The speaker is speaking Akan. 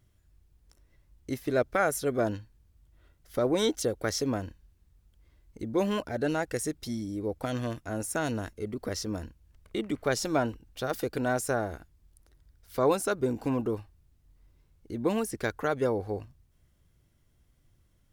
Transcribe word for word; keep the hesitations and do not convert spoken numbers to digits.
Ifila paas reba no, fa w'enyi kyerɛ Kwahyeman. Ibohu adan akɛse pii wɔ kwan ho ansa na edu Kwahyeman. Idu Kwahyeman traffic no ase a, fa wo nsa benkum do. Ibohu sikakorabea wɔ hɔ.